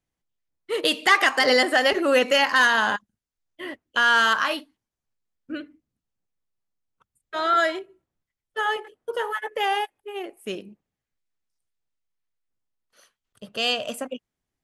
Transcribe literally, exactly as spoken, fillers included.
Y tácata, le lanzan el juguete a, a, ay, soy, soy, tu caguate. Sí, es que esa película.